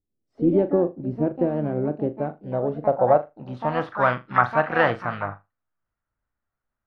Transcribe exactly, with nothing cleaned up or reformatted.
Siriako gizartearen aldaketa nagusietako bat gizonezkoen masakrea izan da.